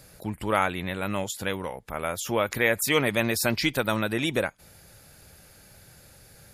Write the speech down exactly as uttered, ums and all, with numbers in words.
culturali nella nostra Europa. La sua creazione venne sancita da una delibera